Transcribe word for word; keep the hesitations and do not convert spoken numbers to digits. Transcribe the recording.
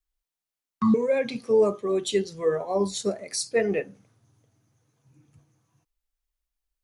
Theoretical approaches were also expanded.